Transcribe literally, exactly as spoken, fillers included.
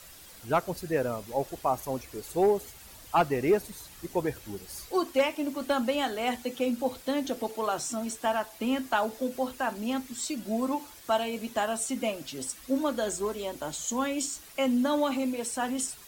já considerando a ocupação de pessoas, adereços e coberturas. O técnico também alerta que é importante a população estar atenta ao comportamento seguro para evitar acidentes. Uma das orientações é não arremessar